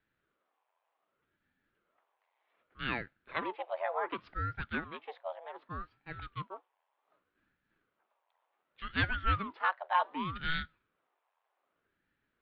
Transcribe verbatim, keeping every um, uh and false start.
How many people here work at schools, like elementary schools or middle schools? How many people? Do you ever hear them talk about being a